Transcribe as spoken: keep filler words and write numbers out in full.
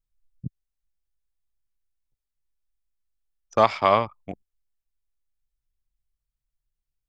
صح اه.